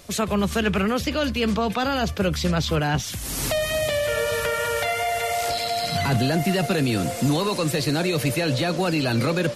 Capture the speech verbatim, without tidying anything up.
Vamos a conocer el pronóstico del tiempo para las próximas horas. Atlántida Premium, nuevo concesionario oficial Jaguar y Land Rover